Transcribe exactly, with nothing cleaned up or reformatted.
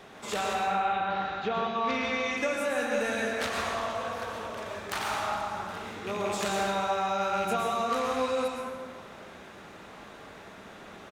روشن